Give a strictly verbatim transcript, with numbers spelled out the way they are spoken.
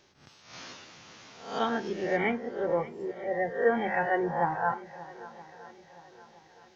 Sono tipicamente proposti per reazione catalizzata.